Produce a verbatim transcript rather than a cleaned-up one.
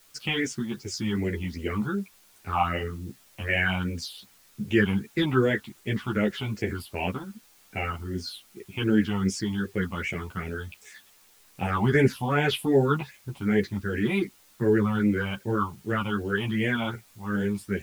case, we get to see him when he's younger, um, and get an indirect introduction to his father, uh, who's Henry Jones Senior, played by Sean Connery. Uh, we then flash forward to nineteen thirty-eight, where we learn that, or rather, where Indiana learns that